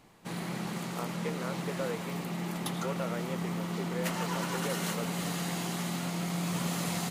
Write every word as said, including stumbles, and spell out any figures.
Azken nahasketarekin, bota gainetik kontziprea eta zaila bizkatu.